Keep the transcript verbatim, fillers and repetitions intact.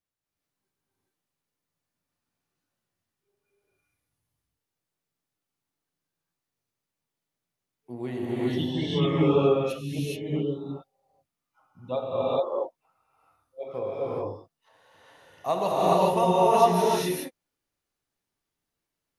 Oui, je d'accord, d'accord, d'accord. Alors pour ma part, moi j'ai j'ai fait